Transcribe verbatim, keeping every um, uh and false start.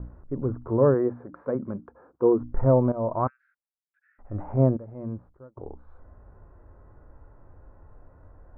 It was glorious excitement, those pell-mell honors and hand-to-hand struggles.